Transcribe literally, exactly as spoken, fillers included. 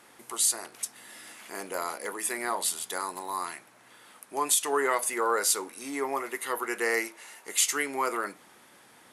percent. And uh, everything else is down the line. One story off the R S O E I wanted to cover today. Extreme weather in